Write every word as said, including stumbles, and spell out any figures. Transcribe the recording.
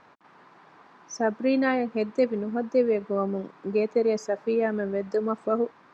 ސަބްރީނާއަށް ހެއްދެވި ނުހައްދެވޭ ގޮވަމުން ގޭތެރެއަށް ޞަފިއްޔާމެން ވެއްދުމަށްފަހު